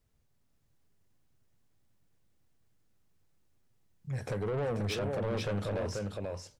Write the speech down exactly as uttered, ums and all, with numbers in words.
تجربة ومش تجربة هنكررها ومش تاني هنكررها خلاص. تاني خلاص.